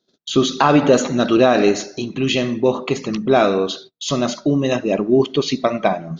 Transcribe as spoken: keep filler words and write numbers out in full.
Sus hábitats naturales incluyen bosques templados, zonas húmedas de arbustos y pantanos.